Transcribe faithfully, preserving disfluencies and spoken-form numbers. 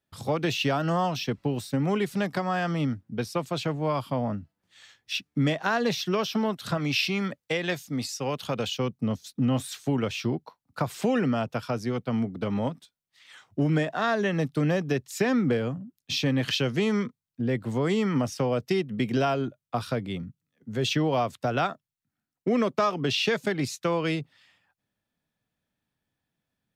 חודש ינואר שפורסמו לפני כמה ימים, בסוף השבוע האחרון. מעל ל-שלוש מאות וחמישים אלף משרות חדשות נוספו לשוק, כפול מהתחזיות המוקדמות, ומעל לנתוני דצמבר שנחשבים לגבוהים מסורתית בגלל החגים. ושיעור האבטלה, הוא נותר בשפל היסטורי,